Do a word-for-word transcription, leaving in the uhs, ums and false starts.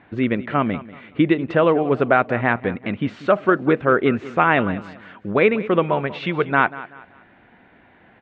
was even coming. He didn't tell her what was about to happen, and he suffered with her in silence, waiting for the moment she would not